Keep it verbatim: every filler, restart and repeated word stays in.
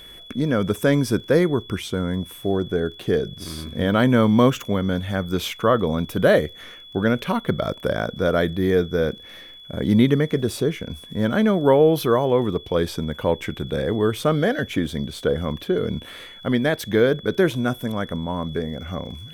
you know, the things that they were pursuing for their kids. Mm-hmm. And I know most women have this struggle. And today we're going to talk about that, that idea that uh, you need to make a decision. And I know roles are all over the place in the culture today where some men are choosing to stay home too. And I mean, that's good, but there's nothing like a mom being at home.